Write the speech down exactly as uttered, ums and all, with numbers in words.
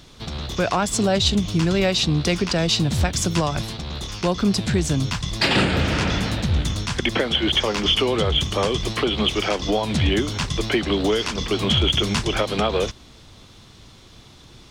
where isolation, humiliation and degradation are facts of life. Welcome to prison. It depends who's telling the story, I suppose. The prisoners would have one view, the people who work in the prison system would have another.